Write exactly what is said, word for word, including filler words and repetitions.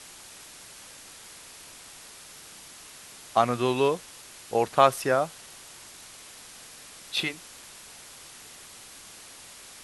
Anadolu, Orta Asya, Çin.